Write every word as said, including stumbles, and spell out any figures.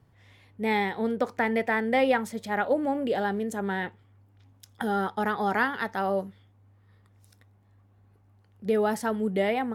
Nah, untuk tanda-tanda yang secara umum dialamin sama, eee, orang-orang atau dewasa muda yang